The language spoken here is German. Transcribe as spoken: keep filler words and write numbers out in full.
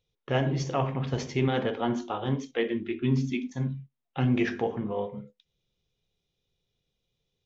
Dann ist auch noch das Thema der Transparenz bei den Begünstigten angesprochen worden.